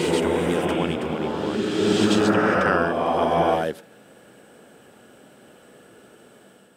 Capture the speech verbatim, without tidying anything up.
showing me the twenty twenty-one, which is the return of five.